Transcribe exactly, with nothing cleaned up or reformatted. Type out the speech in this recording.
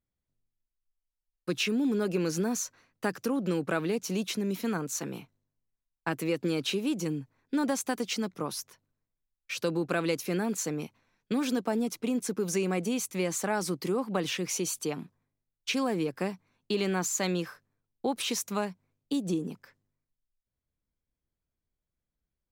Почему многим из нас так трудно управлять личными финансами? Ответ не очевиден, но достаточно прост. Чтобы управлять финансами, нужно понять принципы взаимодействия сразу трех больших систем — человека или нас самих, общества и денег.